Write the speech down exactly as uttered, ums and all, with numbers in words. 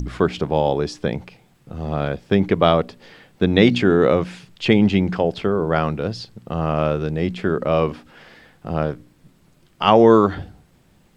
first of all, is think. Uh, think about the nature of changing culture around us, uh, the nature of uh, our